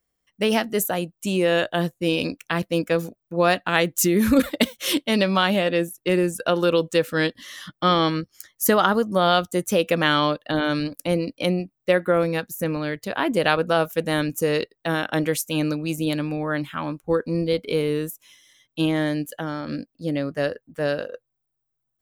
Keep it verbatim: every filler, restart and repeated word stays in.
they have this idea, I think, I think of what I do. And in my head is it is a little different. Um, so I would love to take them out um, and, and they're growing up similar to I did. I would love for them to uh, understand Louisiana more and how important it is. And, um, you know, the, the,